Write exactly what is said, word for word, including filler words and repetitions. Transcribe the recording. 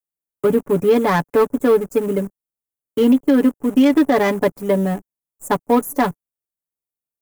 ഒരു പുതിയ ലാപ്ടോപ്പ് ചോദിച്ചെങ്കിലും എനിക്ക് ഒരു പുതിയത് തരാൻ പറ്റില്ലെന്ന് സപ്പോർട്ട് സ്റ്റാഫ്.